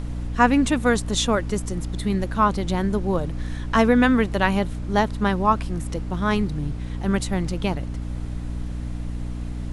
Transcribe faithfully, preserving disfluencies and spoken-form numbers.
Having traversed the short distance between the cottage and the wood, I remembered that I had left my walking stick behind me and returned to get it.